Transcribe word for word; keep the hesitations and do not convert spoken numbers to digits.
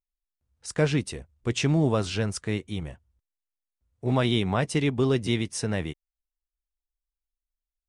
Скажите, почему у вас женское имя? У моей матери было девять сыновей.